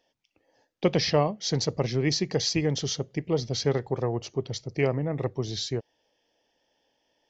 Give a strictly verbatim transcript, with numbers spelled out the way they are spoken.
Tot això sense perjudici que siguen susceptibles de ser recorreguts potestativament en reposició.